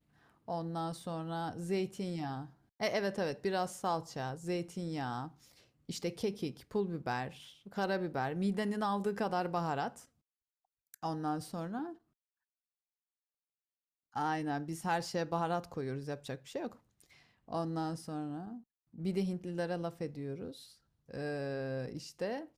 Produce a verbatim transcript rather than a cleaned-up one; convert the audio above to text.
Ondan sonra zeytinyağı. E, evet evet, biraz salça, zeytinyağı, işte kekik, pul biber, karabiber, midenin aldığı kadar baharat. Ondan sonra aynen, biz her şeye baharat koyuyoruz, yapacak bir şey yok. Ondan sonra bir de Hintlilere laf ediyoruz. Ee, işte